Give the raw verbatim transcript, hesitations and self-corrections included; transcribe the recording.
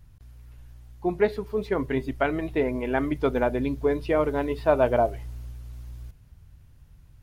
Cumple su función principalmente en el ámbito de la delincuencia organizada grave.